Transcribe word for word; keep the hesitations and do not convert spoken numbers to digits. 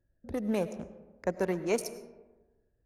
предмете, который есть